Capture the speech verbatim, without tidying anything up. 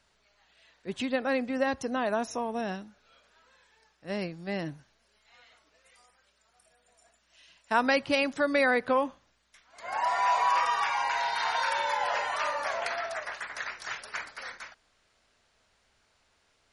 But you didn't let him do that tonight. I saw that. Amen. How many came for a miracle?